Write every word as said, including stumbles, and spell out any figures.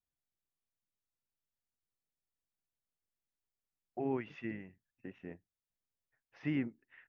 Uy, sí, sí, sí. Sí,